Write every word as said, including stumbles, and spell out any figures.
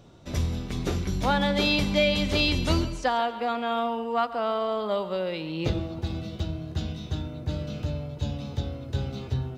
One of these days these boots are gonna walk all over you.